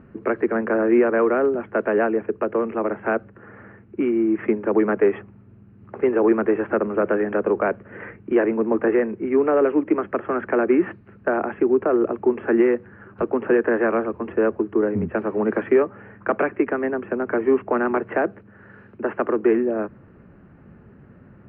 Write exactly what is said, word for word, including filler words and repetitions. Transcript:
Pràcticament cada dia veure'l, ha estat allà, li ha fet petons, l'ha abraçat, i fins avui mateix. Fins avui mateix ha estat amb nosaltres i ens ha trucat. I ha vingut molta gent. I una de les últimes persones que l'ha vist eh, ha sigut el, el conseller el conseller Tresserras, el conseller de Cultura i Mitjans de Comunicació, que pràcticament em sembla que just quan ha marxat d'estar a prop d'ell... Eh,